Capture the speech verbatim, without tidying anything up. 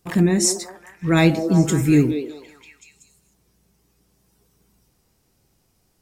Alchemist ride into view.